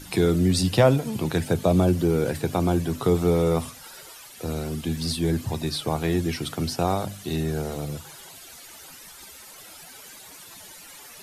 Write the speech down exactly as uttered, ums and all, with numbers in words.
musicale, donc elle fait pas mal de, elle fait pas mal de covers, euh, de visuels pour des soirées, des choses comme ça, et euh,